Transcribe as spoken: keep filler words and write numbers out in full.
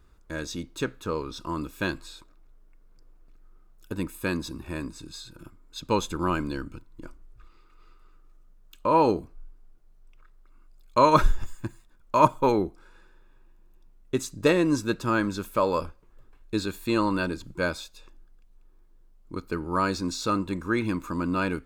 as he tiptoes on the fence. I think fens and hens is uh, supposed to rhyme there, but yeah. Oh. Oh. Oh. It's then's the times a fella is a feelin' at his best, with the risin' sun to greet him from a night of